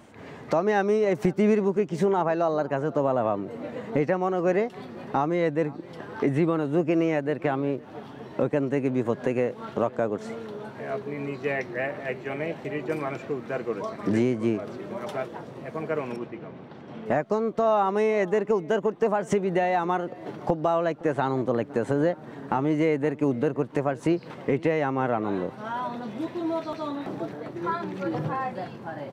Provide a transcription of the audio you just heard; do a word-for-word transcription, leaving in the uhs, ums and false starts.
তবে আমি এই পৃথিবীর বুকে কিছু না পাইলেও আল্লাহর কাছে তো ভালো পাবো, এটা মনে করে আমি এদের জীবনে ঝুঁকি নিয়ে এদেরকে আমি ওইখান থেকে বিপদ থেকে রক্ষা করছি। আপনি নিজে একজনে তিরিশ জন মানুষকে উদ্ধার করেছেন। জি জি। আপনার এখনকার অনুভূতি কেমন? এখন তো আমি এদেরকে উদ্ধার করতে পারছি বিদায় আমার খুব ভালো লাগতেছে, আনন্দ লাগতেছে যে আমি যে এদেরকে উদ্ধার করতে পারছি, এটাই আমার আনন্দ।